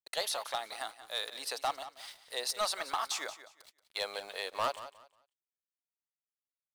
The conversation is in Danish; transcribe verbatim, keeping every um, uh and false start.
begrebsafklaring det her, øh, lige til at starte med. Øh, sådan noget som en martyr. Jamen, øh, mart